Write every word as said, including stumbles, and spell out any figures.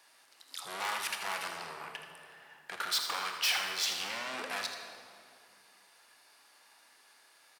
loved by the Lord, because God chose you as